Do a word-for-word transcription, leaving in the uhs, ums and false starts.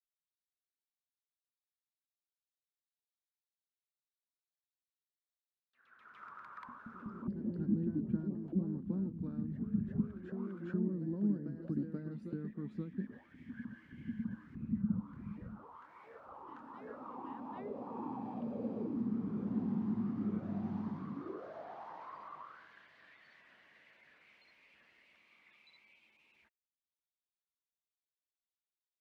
Maybe trying to form a funnel cloud. Sure was lowering pretty fast there for a second.